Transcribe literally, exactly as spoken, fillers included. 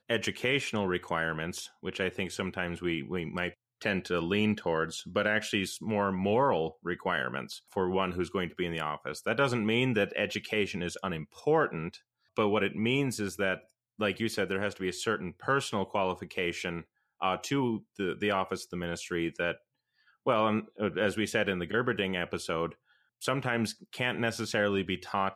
educational requirements, which I think sometimes we, we might tend to lean towards, but actually more moral requirements for one who's going to be in the office. That doesn't mean that education is unimportant, but what it means is that, like you said, there has to be a certain personal qualification uh, to the, the office of the ministry that, well, um, as we said in the Gerberding episode, sometimes can't necessarily be taught